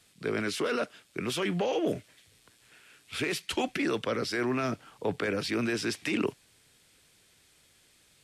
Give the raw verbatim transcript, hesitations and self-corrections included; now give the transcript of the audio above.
de Venezuela, que no soy bobo, soy estúpido para hacer una operación de ese estilo.